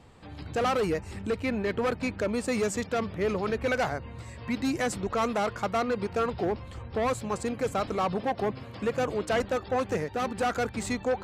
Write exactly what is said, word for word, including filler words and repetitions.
चला रही है, लेकिन नेटवर्क की कमी से यह सिस्टम फेल होने के लगा है। पीडीएस दुकानदार खाद्यान्न वितरण को पॉस मशीन के साथ लाभुकों को लेकर ऊंचाई तक पहुंचते हैं, तब जाकर किसी को